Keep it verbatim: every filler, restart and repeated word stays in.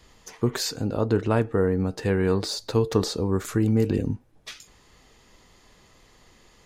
Books and other library materials totals over three million.